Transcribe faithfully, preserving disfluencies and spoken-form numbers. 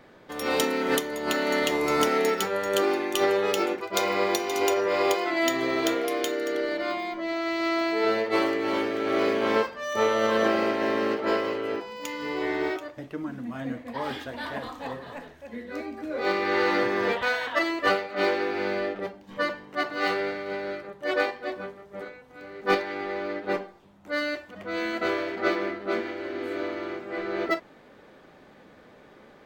Hätte man meine Kreuz erkennt. You're doing good.